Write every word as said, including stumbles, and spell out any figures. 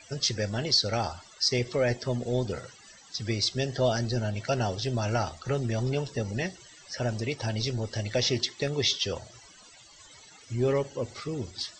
집에만 있어라. Safer at home order. 집에 있으면 더 안전하니까 나오지 말라. 그런 명령 때문에 사람들이 다니지 못하니까 실직된 것이죠. Europe approves.